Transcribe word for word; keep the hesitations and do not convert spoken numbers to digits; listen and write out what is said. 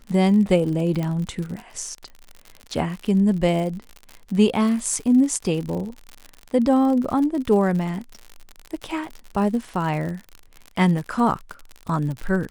Then they lay down to rest. Jack in the bed, the ass in the stable, the dog on the doormat, the cat by the fire, and the cock on the perch.